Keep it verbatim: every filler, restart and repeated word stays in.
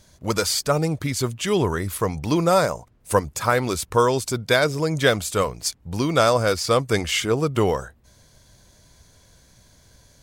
with a stunning piece of jewelry from Blue Nile. From timeless pearls to dazzling gemstones, Blue Nile has something she'll adore.